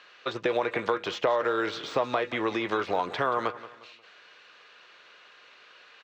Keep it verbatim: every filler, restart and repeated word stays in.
that they want to convert to starters. Some might be relievers long term.